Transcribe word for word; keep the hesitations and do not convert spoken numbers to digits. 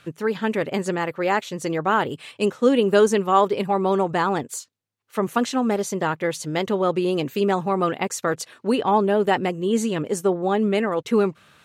three hundred enzymatic reactions in your body, including those involved in hormonal balance. From functional medicine doctors to mental well-being and female hormone experts, we all know that magnesium is the one mineral to improve